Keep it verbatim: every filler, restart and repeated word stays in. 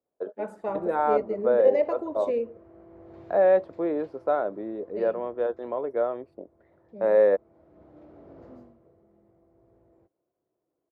Faz falta sim, Pilhado, não deu nem velho, pra faz falta. curtir. É, tipo isso, sabe? E, e era Sim. uma viagem mó legal, enfim. Hum. É,